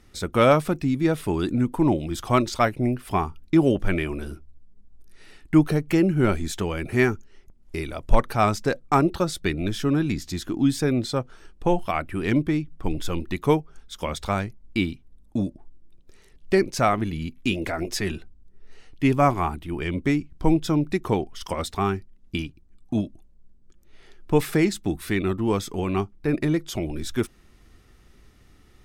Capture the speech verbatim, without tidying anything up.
så gøre, fordi vi har fået en økonomisk håndsrækning fra Europanævnet. Du kan genhøre historien her, eller podcaste andre spændende journalistiske udsendelser på radio m b punktum d k skråstreg e u. Den tager vi lige en gang til. Det var radio m b punktum d k skråstreg e u. På Facebook finder du os under Den Elektroniske